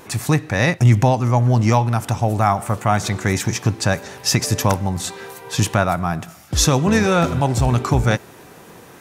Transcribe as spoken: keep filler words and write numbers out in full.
to flip it and you've bought the wrong one, you're going to have to hold out for a price increase, which could take six to twelve months. So just bear that in mind. So one of the models I want to cover